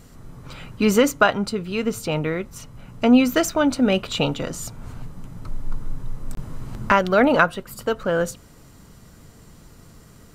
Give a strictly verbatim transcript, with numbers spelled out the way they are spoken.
Use this button to view the standards, and use this one to make changes. Add learning objects to the playlist